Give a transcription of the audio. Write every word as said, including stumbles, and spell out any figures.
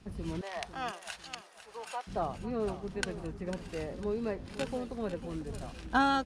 私もね、すごかった。今送ってたけど違って、もう今ここのとこまで混んでた。ああ。